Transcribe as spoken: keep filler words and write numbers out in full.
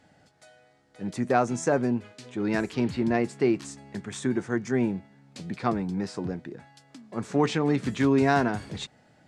And in two thousand seven, Juliana came to the United States in pursuit of her dream of becoming Miss Olympia. Unfortunately for Juliana, as she